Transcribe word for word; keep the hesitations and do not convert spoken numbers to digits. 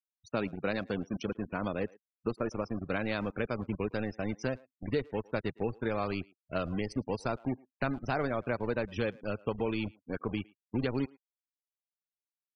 dostali k zbraniam, to je myslím všeobecne známa vec, dostali sa vlastne k zbraniam prepadnutím policajnej stanice, kde v podstate postrieľali e, miestnu posádku. Tam zároveň ale treba povedať, že e, to boli akoby ľudia v